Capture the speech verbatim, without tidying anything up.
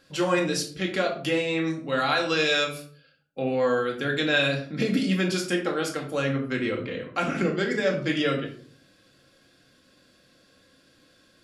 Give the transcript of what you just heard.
join this pickup game where I live, or they're gonna maybe even just take the risk of playing a video game. I don't know, maybe they have video game.